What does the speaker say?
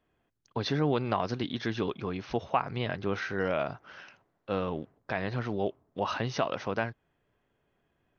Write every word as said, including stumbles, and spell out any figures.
我其实我脑子里一直有有一幅画面，就是呃，感觉像是我我很小的时候，但是